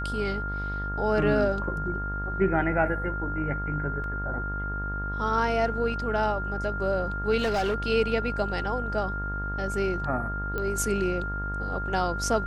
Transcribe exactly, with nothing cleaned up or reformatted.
किए हैं और खुद भी खुद भी गाने गा देते, खुद ही एक्टिंग कर देते सारा कुछ। हाँ यार वही थोड़ा मतलब वही लगा लो कि एरिया भी कम है ना उनका ऐसे, हाँ तो इसीलिए अपना सब